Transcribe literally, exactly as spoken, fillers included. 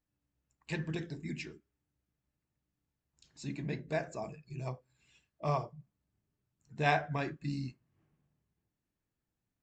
can predict the future. So you can make bets on it, you know. Um, that might be